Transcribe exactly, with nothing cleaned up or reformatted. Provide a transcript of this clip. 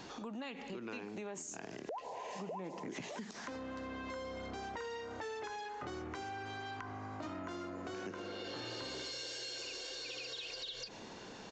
Good night. Good night. दिवस. Good night.